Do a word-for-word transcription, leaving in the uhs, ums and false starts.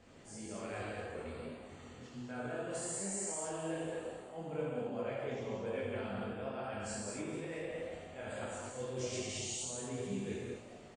زیارت بکنیم و با سه سال عمر مبارک جابر بن عبدالله و انصاری بوده. در هفتاد و شش سالگی به